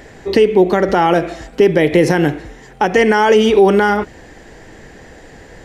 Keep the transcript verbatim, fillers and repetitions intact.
ਉੱਥੇ ਭੁੱਖ ਹੜਤਾਲ 'ਤੇ ਬੈਠੇ ਸਨ ਅਤੇ ਨਾਲ ਹੀ ਉਹਨਾਂ